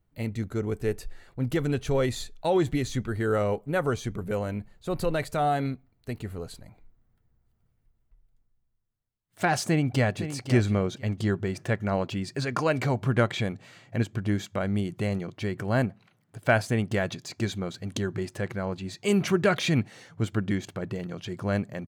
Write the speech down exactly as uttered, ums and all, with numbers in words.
and do good with it. When given the choice, always be a superhero, never a supervillain. So until next time, thank you for listening. Fascinating Gadgets, Gizmos, and Gear-Based Technologies is a Glencoe production and is produced by me, Daniel J. Glenn. The Fascinating Gadgets, Gizmos, and Gear-Based Technologies introduction was produced by Daniel J. Glenn and